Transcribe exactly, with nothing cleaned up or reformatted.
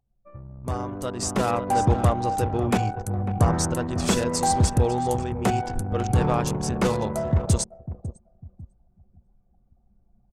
Mám tady stát, nebo mám za tebou jít? Mám ztratit vše, co jsme spolu mohli mít? Proč nevážím si toho, co